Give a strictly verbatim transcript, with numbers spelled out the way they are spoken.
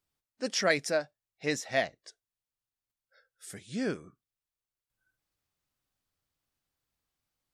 The traitor his head. For you,